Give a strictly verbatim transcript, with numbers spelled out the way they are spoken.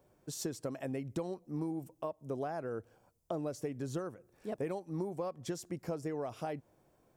system, and they don't move up the ladder unless they deserve it. Yep. They don't move up just because they were a high